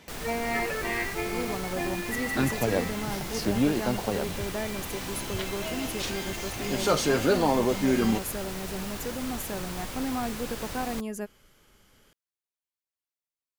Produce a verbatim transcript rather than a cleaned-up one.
Incroyable. Ce lieu est incroyable. Et ça, c'est vraiment la voiture de moi.